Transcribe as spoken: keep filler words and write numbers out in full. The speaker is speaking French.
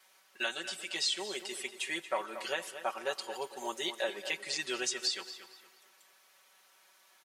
La notification est effectuée par le greffe par lettre recommandée avec accusé de réception.